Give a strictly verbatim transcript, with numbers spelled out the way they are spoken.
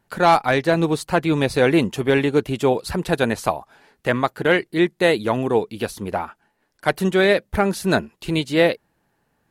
크라 알자누브 스타디움에서 열린 조별리그 D조 삼 차전에서 덴마크를 일 대 영으로 이겼습니다. 같은 조의 프랑스는 튀니지에